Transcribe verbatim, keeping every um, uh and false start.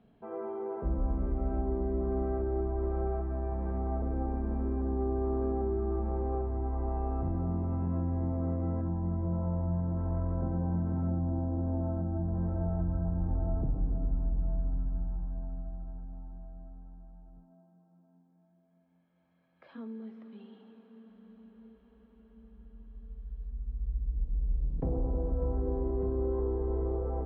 Come with me.